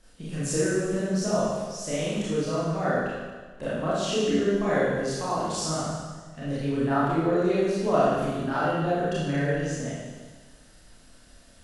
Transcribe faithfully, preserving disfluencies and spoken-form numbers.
He considered within himself, saying to his own heart, that much should be required of his father's son, and that he would not be worthy of his blood if he did not endeavor to merit his name.